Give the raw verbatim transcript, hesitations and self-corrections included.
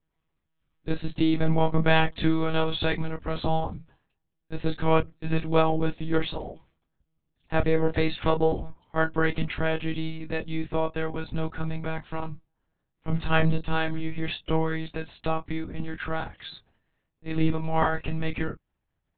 This is Steve, and welcome back to another segment of Press On. This is called Is It Well With Your Soul? Have you ever faced trouble, heartbreak, and tragedy that you thought there was no coming back from? From time to time you hear stories that stop you in your tracks. They leave a mark and make your